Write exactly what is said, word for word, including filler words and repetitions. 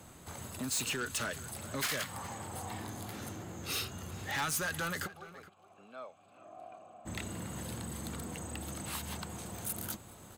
and secure it tight. Okay. Has that done it completely? No.